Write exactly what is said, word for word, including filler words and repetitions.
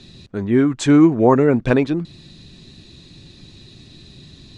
And you too, Warner and Pennington?